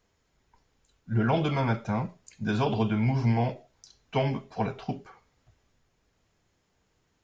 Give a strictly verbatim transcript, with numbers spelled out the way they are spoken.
Le lendemain matin, des ordres de mouvement tombent pour la troupe.